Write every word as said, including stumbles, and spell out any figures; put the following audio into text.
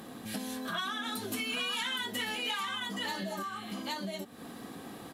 I'm the underdog.